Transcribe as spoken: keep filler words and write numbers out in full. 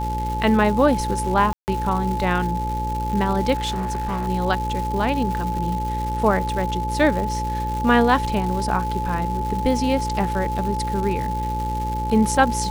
and my voice was loudly calling down maledictions upon the electric lighting company for its wretched service, my left hand was occupied with the busiest effort of its career in substituting